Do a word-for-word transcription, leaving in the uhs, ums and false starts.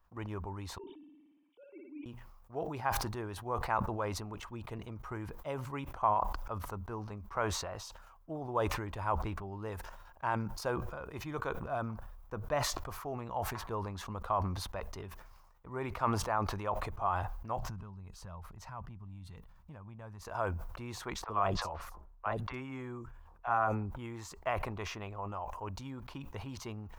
renewable resources. What we have to do is work out the ways in which we can improve every part of the building process, all the way through to how people will live. Um, so uh, if you look at um, the best performing office buildings from a carbon perspective, it really comes down to the occupier, not to the building itself. It's how people use it. You know, we know this at home. Do you switch the lights off? Right? Do you um, use air conditioning or not? Or do you keep the heating